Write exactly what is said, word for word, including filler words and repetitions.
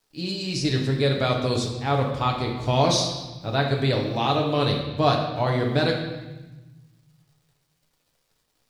Easy to forget about those out-of-pocket costs. Now that could be a lot of money, but are your medical